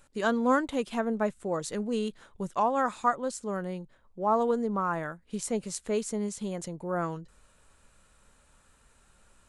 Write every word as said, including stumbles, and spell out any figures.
The unlearned take heaven by force, and we, with all our heartless learning, wallow in the mire. He sank his face in his hands and groaned.